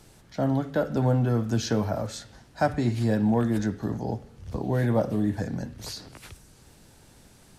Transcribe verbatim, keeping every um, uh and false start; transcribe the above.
John looked out the window of the show house, happy he had mortgage approval, but worried about the repayments.